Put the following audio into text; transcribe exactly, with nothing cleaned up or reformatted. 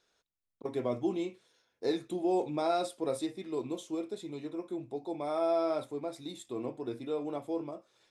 Porque Bad Bunny, él tuvo más, por así decirlo, no suerte, sino yo creo que un poco más, fue más listo, ¿no? Por decirlo de alguna forma,